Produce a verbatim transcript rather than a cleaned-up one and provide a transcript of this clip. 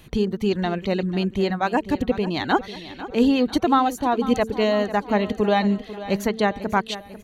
තීන්දුව తీරන වලට එළඹෙමින් තියෙන වගක් අපිට පෙනියනවා. එහි උච්චතම අවස්ථාව විදිහට අපිට දක්වන්නට පුළුවන් එක්සත් ජාතික පක්ෂ